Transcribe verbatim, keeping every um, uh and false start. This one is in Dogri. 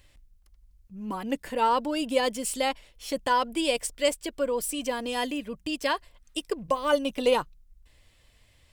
मन खराब होई गेआ जिसलै शताब्दी ऐक्सप्रैस्स च परोसी जाने आह्‌ली रुट्टी चा इक बाल निकलेआ।